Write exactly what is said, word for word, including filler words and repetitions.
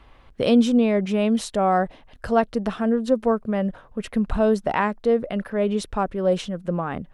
The engineer, James Starr, had collected the hundreds of workmen which composed the active and courageous population of the mine.